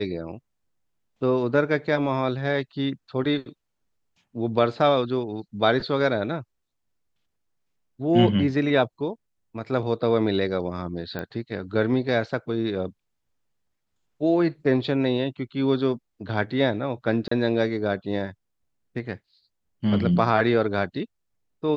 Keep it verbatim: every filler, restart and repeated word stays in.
गया हूँ। तो उधर का क्या माहौल है कि थोड़ी वो वर्षा जो बारिश वगैरह है ना, वो हम्म हम्म। इजीली आपको मतलब होता हुआ मिलेगा वहाँ हमेशा। ठीक है, गर्मी का ऐसा कोई अ, कोई टेंशन नहीं है, क्योंकि वो जो घाटियां है ना, वो कंचनजंगा की घाटियां हैं। ठीक है, हम्म मतलब हम्म। पहाड़ी और घाटी। तो